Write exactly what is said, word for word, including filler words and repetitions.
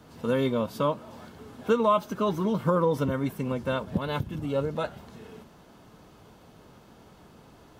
So there you go. So little obstacles, little hurdles and everything like that, one after the other, but